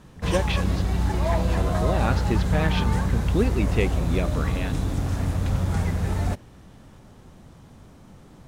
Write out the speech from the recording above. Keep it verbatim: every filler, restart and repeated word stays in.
objections, until at last his passion completely taking the upper hand.